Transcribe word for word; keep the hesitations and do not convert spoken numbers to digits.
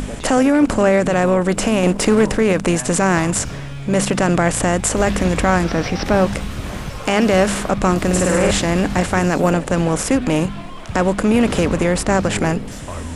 Tell your employer that I will retain two or three of these designs, Mister Dunbar said, selecting the drawings as he spoke. And if, upon consideration, I find that one of them will suit me, I will communicate with your establishment.